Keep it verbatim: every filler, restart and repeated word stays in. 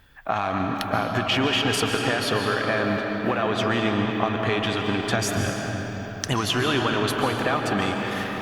um, uh, the Jewishness of the Passover and what I was reading on the pages of the New Testament. It was really when it was pointed out to me